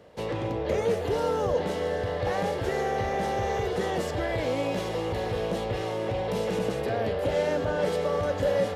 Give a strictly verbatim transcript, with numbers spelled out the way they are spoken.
Equal and indiscreet. Don't care much for